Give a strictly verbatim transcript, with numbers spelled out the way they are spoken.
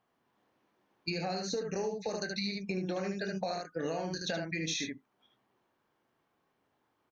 He also drove for the team in Donington Park round the championship.